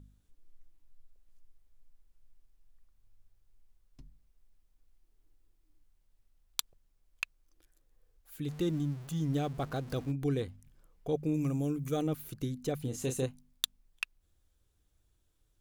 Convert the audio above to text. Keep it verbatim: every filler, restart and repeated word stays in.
Filɛtɛ nin di n y'a ba ka dakun bolɛ kɔkun ŋɛnɛmɔlu juana fitɛyi ca fiɲɛ sɛsɛ